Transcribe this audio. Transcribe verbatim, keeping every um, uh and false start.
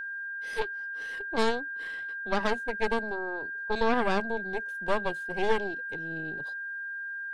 آه، باحس كده إنه كل واحد عنده الmix ده، بس هي ال ال